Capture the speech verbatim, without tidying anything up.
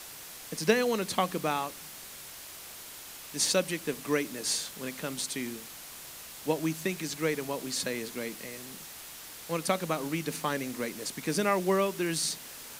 And today I want to talk about the subject of greatness when it comes to what we think is great and what we say is great. And I want to talk about redefining greatness, because in our world there's